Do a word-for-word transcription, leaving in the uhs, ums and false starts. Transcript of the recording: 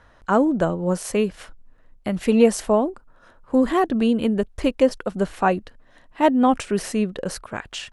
Auda was safe, and Phileas Fogg, who had been in the thickest of the fight, had not received a scratch.